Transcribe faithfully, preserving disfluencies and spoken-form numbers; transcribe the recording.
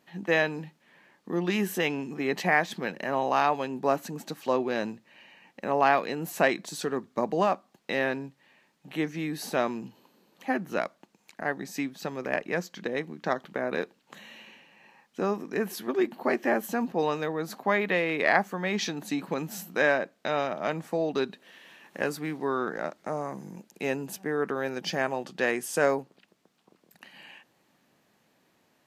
then releasing the attachment and allowing blessings to flow in and allow insight to sort of bubble up and give you some heads up. I received some of that yesterday. We talked about it. So it's really quite that simple, and there was quite a affirmation sequence that uh, unfolded as we were uh, um, in spirit or in the channel today. So